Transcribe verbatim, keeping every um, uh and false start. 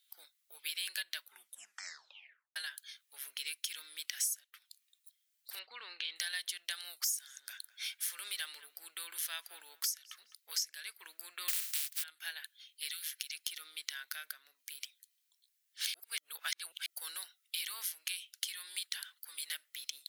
okko obeerenga dda ku luguudo ala ovugire kilomita ssatu ku nkulungo endala gy'oddamu okusanga fulumira mu luguudo oluvaako olwokusatu osigale ku luguudo Kampala era ovugire kilomita nkaaga mu bbiri kono era ovuge kilomita kkumi na bbiri